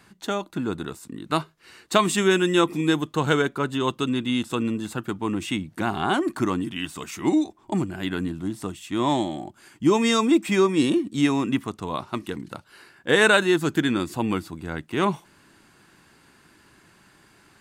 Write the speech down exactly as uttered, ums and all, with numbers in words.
살짝 들려드렸습니다. 잠시 후에는요, 국내부터 해외까지 어떤 일이 있었는지 살펴보는 시간. 그런 일이 있었슈? 어머나, 이런 일도 있었슈. 요미요미 귀요미 이혜원 리포터와 함께합니다. 에라디에서 드리는 선물 소개할게요.